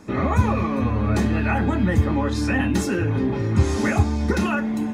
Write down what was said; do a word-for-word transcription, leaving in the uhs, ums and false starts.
Oh, that would make more sense. Uh, well, good luck.